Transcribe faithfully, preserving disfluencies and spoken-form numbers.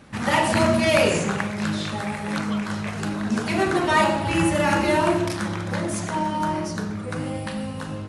That's okay. Give him the mic, please, Arabia.